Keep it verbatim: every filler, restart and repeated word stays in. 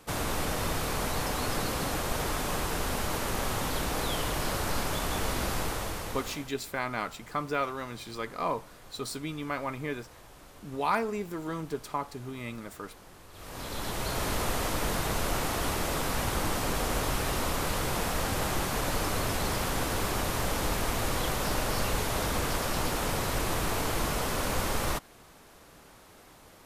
But she just found out. She comes out of the room and she's like, oh, so Sabine, you might want to hear this. Why leave the room to talk to Hu Yang in the first place?